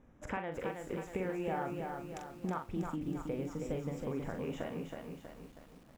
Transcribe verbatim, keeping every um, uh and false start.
It's kind of, it's, it's very, um, not P C these days to say mental retardation.